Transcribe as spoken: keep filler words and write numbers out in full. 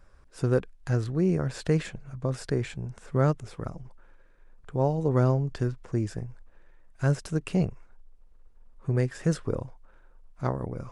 so that as we are station above station throughout this realm, to all the realm 'tis pleasing, as to the king, who makes his will our will.